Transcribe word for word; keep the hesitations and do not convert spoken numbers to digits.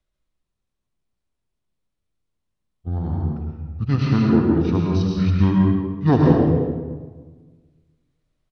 Bir de şey var, sen nasıl bir de yapalım.